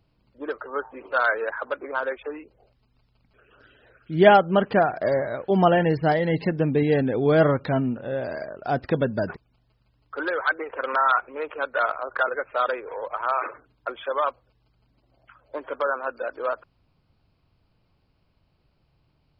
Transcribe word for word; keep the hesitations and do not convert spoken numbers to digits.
jilibka hoostiisa ay xabad iga haleeshay yaad marka u malaynaysaa inay ka dambeeyeen weerarkan aad ka badbaaday kulley waxaan dhihi karnaa ninkii hadda halkaa laga saaray oo ahaa al-shabaab inta badan hadda dhibaato